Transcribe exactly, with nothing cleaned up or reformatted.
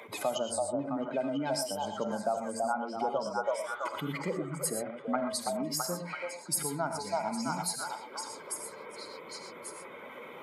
Wytwarzać złudne plany miasta, rzekomo dawno znane i wiadome, w których te ulice mają swoje miejsce i swą nazwę, a nie